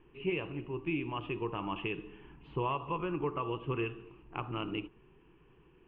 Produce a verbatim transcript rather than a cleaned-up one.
খেয়ে আপনি প্রতি মাসে গোটা মাসের সওয়াব পাবেন, গোটা বছরের আপনার নেকি।